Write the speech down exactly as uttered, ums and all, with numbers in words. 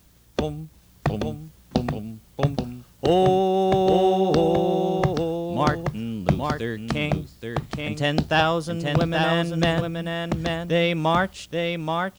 Oh, Martin Luther King, and ten thousand women and men, women and men, they marched, they marched